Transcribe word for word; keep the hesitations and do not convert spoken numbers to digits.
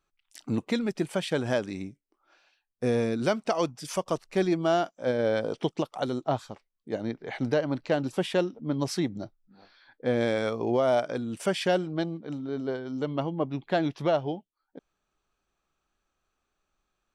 أنه كلمة الفشل هذه لم تعد فقط كلمة تطلق على الآخر. يعني إحنا دائما كان الفشل من نصيبنا، والفشل من لما هم كانوا يتباهوا